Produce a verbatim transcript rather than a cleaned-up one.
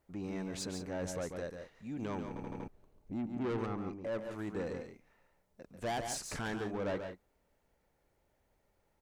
B. Anderson and guys like that, you know me. You be around me every day. That's kind of what I